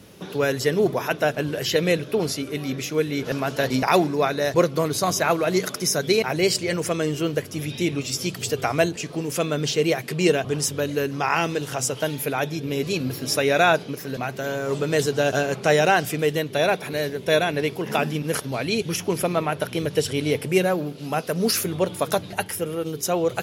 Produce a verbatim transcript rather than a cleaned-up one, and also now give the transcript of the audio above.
والجنوب وحتى الشمال التونسي اللي باش يولي معناتها يعولوا على برد دون لو سونس يعولوا عليه اقتصاديا. علاش؟ لانه فما ينزون داكتيفيتي لوجيستيك باش تتعمل، باش يكونوا فما مشاريع كبيره بالنسبه للمعامل خاصه في العديد من الميادين مثل السيارات، مثل معناتها ربما زاد الطيران في ميدان الطيارات. احنا الطيران هذا كل قاعدين نخدموا عليه باش تكون فما معناتها قيمه تشغيليه كبيره، ومعناتها مش في البرد فقط، اكثر نتصور